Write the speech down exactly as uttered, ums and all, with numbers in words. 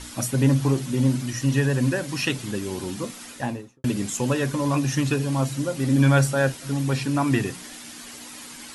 Aslında benim benim düşüncelerim de bu şekilde yoğruldu. Yani şöyle diyeyim, sola yakın olan düşüncelerim aslında benim üniversite hayatımın başından beri